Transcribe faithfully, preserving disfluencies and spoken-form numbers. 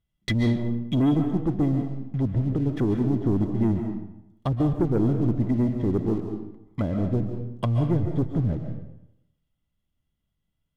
ലീഡർഷിപ്പിട്ടേയും ബുദ്ധിമുട്ടുള്ള ചോദ്യങ്ങൾ ചോദിക്കുകയും അദ്ദേഹത്തെ വെള്ളം കുടിപ്പിക്കുകയും ചെയ്തപ്പോൾ മാനേജർ ആകെ അസ്വസ്ഥനായി.